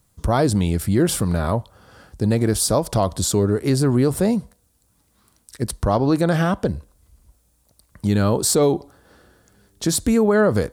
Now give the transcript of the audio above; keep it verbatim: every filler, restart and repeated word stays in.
surprise me if years from now, the negative self-talk disorder is a real thing. It's probably going to happen. You know, so just be aware of it.